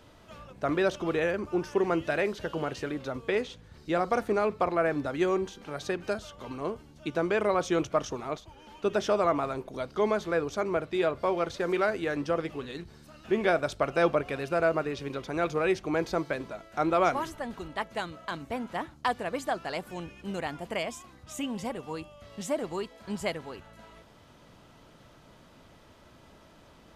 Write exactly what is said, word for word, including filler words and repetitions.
També descobrirem uns formenterencs que comercialitzen peix i a la part final parlarem d'avions, receptes, com no, i també relacions personals. Tot això de la mà d'en Cugat Comas, l'Edu Sant Martí, el Pau García Milà i en Jordi Cullell. Vinga, desperteu perquè des d'ara mateix fins als senyals horaris comença Empenta. Endavant! Posa't en contacte amb Empenta a través del telèfon noranta-tres cinc zero vuit zero vuit zero vuit.